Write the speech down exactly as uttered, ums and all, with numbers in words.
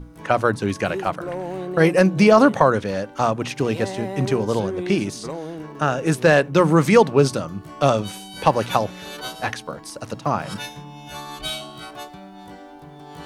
covered, so he's got it covered, right? And the other part of it, uh, which Julia gets to, into a little in the piece, uh, is that the revealed wisdom of public health experts at the time